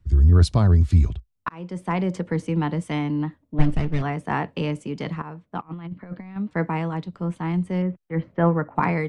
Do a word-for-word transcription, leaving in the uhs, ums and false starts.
in your aspiring field. I decided to pursue medicine once I realized that A S U did have the online program for biological sciences. You're still required